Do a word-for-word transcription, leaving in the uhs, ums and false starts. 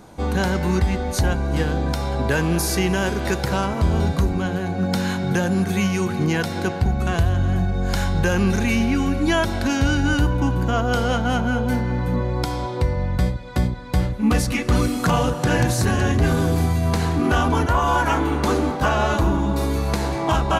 Taburi cahaya dan sinar kekaguman, dan riuhnya tepukan, dan riuhnya tepukan. Meskipun kau tersenyum, namun orang pun tahu apa